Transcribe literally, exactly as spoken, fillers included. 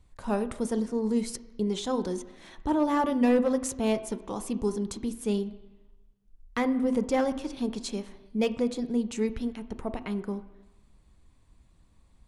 Coat was a little loose in the shoulders, but allowed a noble expanse of glossy bosom to be seen, and with a delicate handkerchief negligently drooping at the proper angle,